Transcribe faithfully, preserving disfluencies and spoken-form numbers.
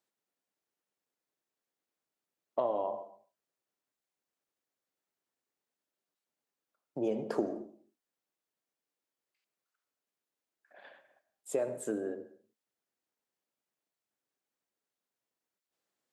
哦，粘土这样子。